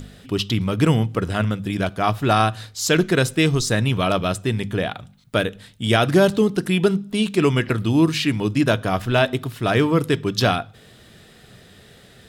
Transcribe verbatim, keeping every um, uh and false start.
ਪੁਸ਼ਟੀ ਮਗਰੋਂ ਪ੍ਰਧਾਨ ਮੰਤਰੀ ਦਾ ਕਾਫਲਾ ਸੜਕ ਰਸਤੇ ਹੁਸੈਨੀ ਵਾਲਾ ਵਾਸਤੇ ਨਿਕਲਿਆ। ਪਰ ਯਾਦਗਾਰ ਤੋਂ ਤਕਰੀਬਨ ਤੀਹ ਕਿਲੋਮੀਟਰ ਦੂਰ ਸ਼੍ਰੀ ਮੋਦੀ ਦਾ ਕਾਫਲਾ ਇੱਕ ਫਲਾਈਓਵਰ ਤੇ ਪੁੱਜਾ